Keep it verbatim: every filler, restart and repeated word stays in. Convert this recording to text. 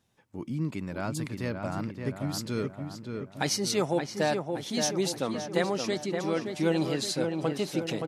wo ihn Generalsekretär Ban begrüßte. I sincerely hope that his wisdom demonstrated during his pontificate